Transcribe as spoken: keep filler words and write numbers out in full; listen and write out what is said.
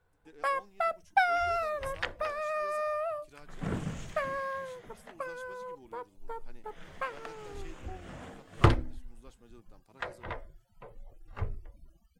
Uzlaşmacılıktan para kazanıyor.